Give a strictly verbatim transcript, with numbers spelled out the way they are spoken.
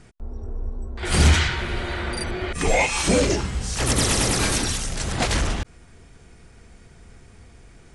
Dark Thorns!